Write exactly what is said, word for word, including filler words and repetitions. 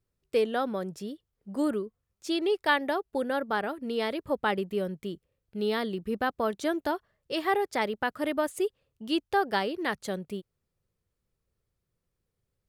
ତେଲମଞ୍ଜି, ଗୁରୁ, ଚିନିକାଣ୍ଡ ପୁନର୍ବାର ନିଆଁରେ ଫୋପାଡ଼ି ଦିଅନ୍ତି, ନିଆଁ ଲିଭିବା ପର୍ଯ୍ୟନ୍ତ ଏହାର ଚାରିପାଖରେ ବସି ଗୀତ ଗାଇ ନାଚନ୍ତି ।